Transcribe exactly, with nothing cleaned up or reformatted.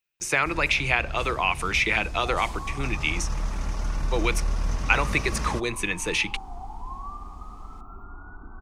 It sounded like she had other offers, she had other opportunities, but what's I don't think it's coincidence that she